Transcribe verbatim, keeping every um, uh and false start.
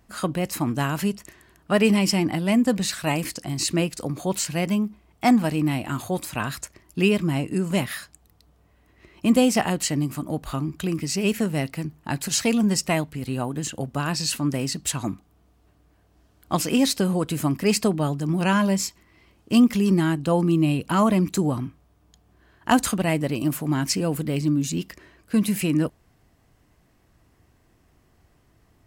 gebed van David, waarin hij zijn ellende beschrijft en smeekt om Gods redding en waarin hij aan God vraagt, leer mij uw weg. In deze uitzending van Opgang klinken zeven werken uit verschillende stijlperiodes op basis van deze psalm. Als eerste hoort u van Cristobal de Morales, Inclina Domine aurem tuam. Uitgebreidere informatie over deze muziek kunt u vinden